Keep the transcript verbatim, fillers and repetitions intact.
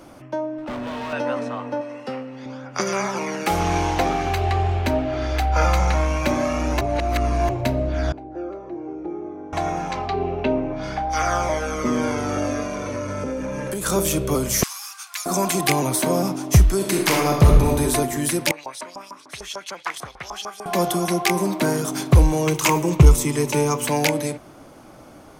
Mais grave, j'ai pas eu le choix. Grandi dans la soie, j'suis pété par la balle dans des accusés pour moi. C'est chacun pour sa part, j'avais pas d'euros pour une paire. Comment être un bon père s'il était absent au début?